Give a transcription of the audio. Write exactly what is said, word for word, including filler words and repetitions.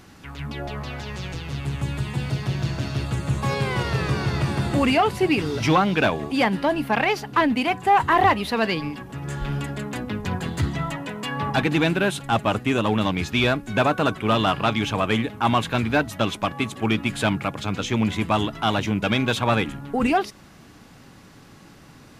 Oriol Civil, Joan Grau i Antoni Ferrés en directe a Ràdio Sabadell. Aquest divendres, a partir de la una del migdia, debat electoral a Ràdio Sabadell amb els candidats dels partits polítics amb representació municipal a l'Ajuntament de Sabadell. Oriol